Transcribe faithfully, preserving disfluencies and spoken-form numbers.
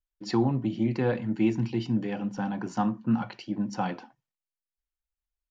Die Position behielt er im Wesentlichen während seiner gesamten aktiven Zeit.